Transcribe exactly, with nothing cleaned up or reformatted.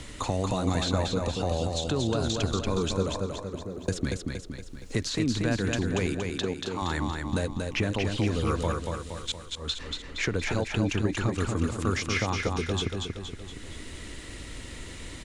called by myself at the hall, still less to propose those with me. It seemed better to wait till time, that gentle healer of our should have helped him to recover from the first shock of the disappointment.